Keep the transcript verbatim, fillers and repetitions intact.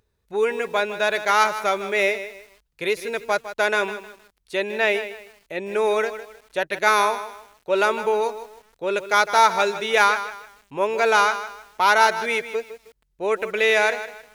पूर्ण बन्दरगाह सबमे कृष्णपत्तनम, चेन्नई, एन्नोर, चटगांव, कोलंबो, कोलकाता हल्दिया, मोंगला, पारादीप, पोर्ट ब्लेयर,